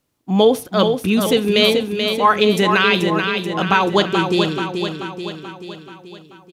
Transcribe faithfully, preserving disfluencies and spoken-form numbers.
Most abusive men are in denial about what they did.